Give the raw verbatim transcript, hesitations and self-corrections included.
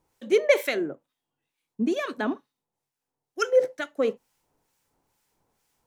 dinde fello ndiyam ɗam ɓulirta koye